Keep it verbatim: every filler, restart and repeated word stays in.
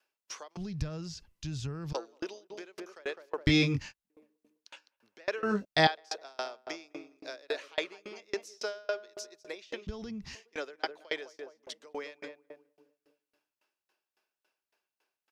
probably does deserve a little bit of credit for being better at uh, being uh, at hiding its, uh, its its nation building. You know, they're not quite as to go in and